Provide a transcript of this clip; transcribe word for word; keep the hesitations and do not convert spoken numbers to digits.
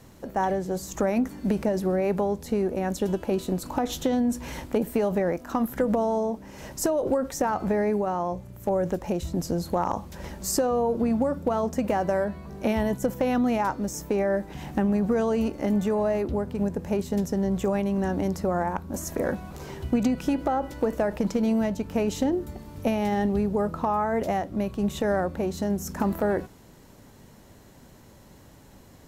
That is a strength because we're able to answer the patient's questions. They feel very comfortable. So it works out very well for the patients as well. So we work well together, and it's a family atmosphere, and we really enjoy working with the patients and joining them into our atmosphere. We do keep up with our continuing education, and we work hard at making sure our patients' comfort